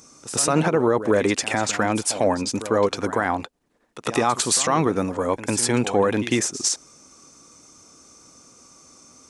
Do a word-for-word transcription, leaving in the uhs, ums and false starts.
The son had a rope ready to cast round its horns and throw it to the ground, but the ox was stronger than the rope and soon tore it in pieces.